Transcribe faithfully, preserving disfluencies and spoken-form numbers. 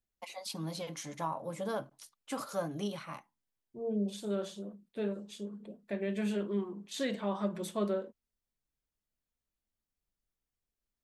申请那些执照，我觉得就很厉害。嗯，是的，是的，对的，是的，对，感觉就是嗯，是一条很不错的